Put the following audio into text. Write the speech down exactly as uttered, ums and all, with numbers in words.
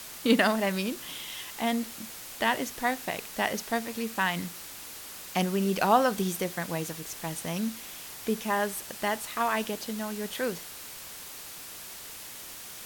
You know what I mean? And that is perfect. That is perfectly fine. And we need all of these different ways of expressing, because that's how I get to know your truth.